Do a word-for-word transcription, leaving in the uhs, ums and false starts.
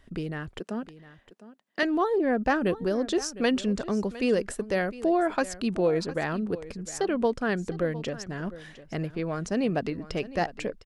Be an afterthought. Be an afterthought. And while you're about it, Will, just mention to Uncle Felix that there are four husky boys around with considerable time to burn just now, and if he wants anybody to take that trip